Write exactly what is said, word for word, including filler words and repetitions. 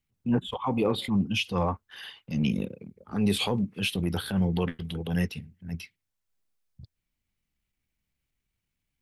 ناس صحابي اصلا قشطه يعني. عندي صحاب قشطه بيدخنوا برضه، وبنات يعني عادي.